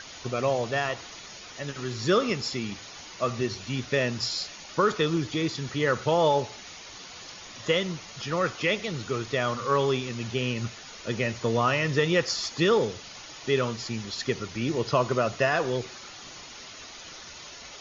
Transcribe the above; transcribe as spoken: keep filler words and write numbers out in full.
about all of that and the resiliency of this defense. First, they lose Jason Pierre-Paul. Then Janoris Jenkins goes down early in the game against the Lions, and yet still they don't seem to skip a beat. We'll talk about that. We'll